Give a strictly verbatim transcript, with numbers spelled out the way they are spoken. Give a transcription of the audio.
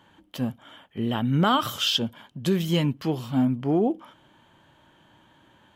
la marche devienne pour Rimbaud